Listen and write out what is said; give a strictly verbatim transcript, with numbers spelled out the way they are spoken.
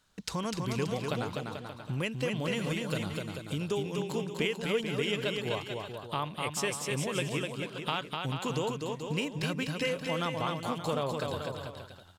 ᱛᱷᱚᱱᱚᱛ ᱵᱤᱞᱚᱢᱚᱜ ᱠᱟᱱᱟ ᱢᱮᱱᱛᱮ ᱢᱚᱱᱮ ᱦᱩᱭᱩᱜ ᱠᱟᱱᱟ ᱤᱧ ᱫᱚ ᱩᱱᱠᱩ ᱯᱮ ᱫᱷᱟᱣᱤᱧ ᱞᱟᱹᱭ ᱟᱠᱟᱫ ᱠᱚᱣᱟ ᱟᱢ ᱮᱠᱥᱮᱥ ᱮᱢᱚᱜ ᱞᱟᱹᱜᱤᱫ ᱟᱨ ᱩᱱᱠᱩ ᱫᱚ ᱱᱤᱛ ᱫᱷᱟᱹᱵᱤᱡ ᱛᱮ ᱚᱱᱟ ᱵᱟᱝᱠᱚ ᱠᱚᱨᱟᱣ ᱟᱠᱟᱫᱟ।